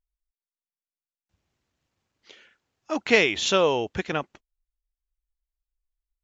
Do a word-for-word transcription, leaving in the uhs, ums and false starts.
Okay, so picking up